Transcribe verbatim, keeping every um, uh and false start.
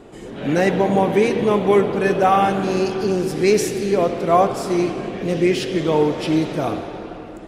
Naj bomo vedno bolj predani in zvesti otroci nebeškega Očeta.